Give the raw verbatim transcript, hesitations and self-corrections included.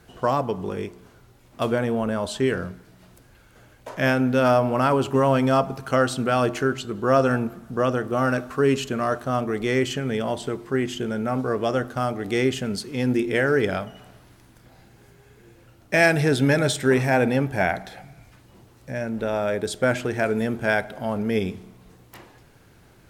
probably, of anyone else here. And um, when I was growing up at the Carson Valley Church of the Brethren, Brother Garnett preached in our congregation. He also preached in a number of other congregations in the area. And his ministry had an impact. And uh, it especially had an impact on me.